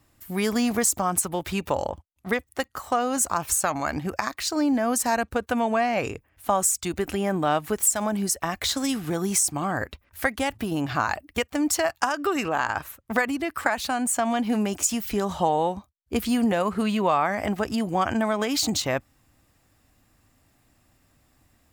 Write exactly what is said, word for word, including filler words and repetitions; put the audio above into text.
Really responsible people rip the clothes off someone who actually knows how to put them away. Fall stupidly in love with someone who's actually really smart. Forget being hot. Get them to ugly laugh. Ready to crush on someone who makes you feel whole? If you know who you are and what you want in a relationship,